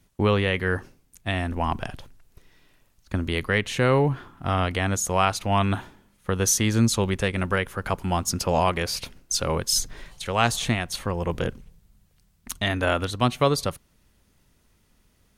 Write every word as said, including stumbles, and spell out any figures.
Will Yeager, and Wombat. It's going to be a great show. Uh, again, it's the last one for this season, so we'll be taking a break for a couple months until August. So it's it's your last chance for a little bit. And uh, there's a bunch of other stuff.